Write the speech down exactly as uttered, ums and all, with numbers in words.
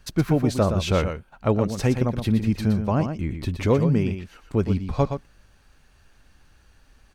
Just before, before we start, we start the show, show I, want I want to take, take an opportunity, opportunity to invite you to join me for the pod...